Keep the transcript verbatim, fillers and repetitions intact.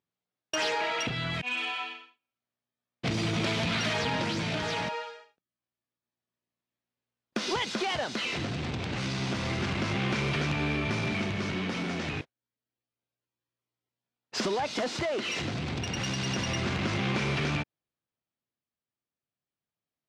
Let's get him! Select a state.